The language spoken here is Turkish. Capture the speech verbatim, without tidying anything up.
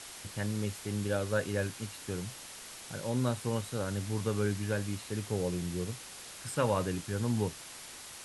Kendi mesleğimi biraz daha ilerletmek istiyorum. Hani ondan sonrası da hani burada böyle güzel bir işleri kovalayayım diyorum. Kısa vadeli planım bu.